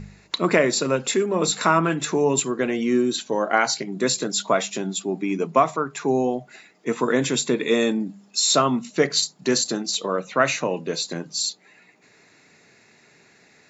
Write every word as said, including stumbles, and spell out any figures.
Okay, so the two most common tools we're going to use for asking distance questions will be the buffer tool if we're interested in some fixed distance or a threshold distance,